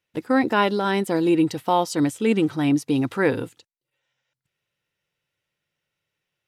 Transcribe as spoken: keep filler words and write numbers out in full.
The current guidelines are leading to false or misleading claims being approved.